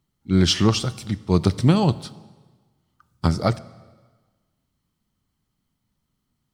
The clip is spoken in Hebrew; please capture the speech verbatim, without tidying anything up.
לשלושת הקליפות הטמאות. אז אל